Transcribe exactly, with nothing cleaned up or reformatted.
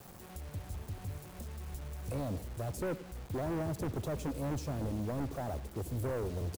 And that's it. Long-lasting protection and shine in one product with very little